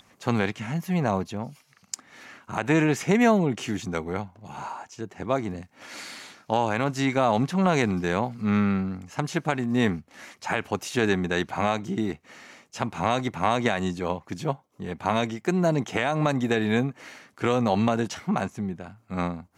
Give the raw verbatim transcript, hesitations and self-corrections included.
저는 왜 이렇게 한숨이 나오죠? 아들을 세 명을 키우신다고요? 와, 진짜 대박이네. 어, 에너지가 엄청나겠는데요. 음, 삼칠팔이 님, 잘 버티셔야 됩니다. 이 방학이, 참 방학이 방학이 아니죠. 그죠? 예, 방학이 끝나는 개학만 기다리는 그런 엄마들 참 많습니다. 어.